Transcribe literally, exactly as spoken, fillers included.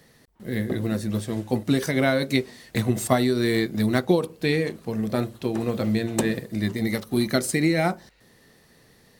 eh, es una situación compleja, grave, que es un fallo de, de una corte, por lo tanto uno también le, le tiene que adjudicar seriedad.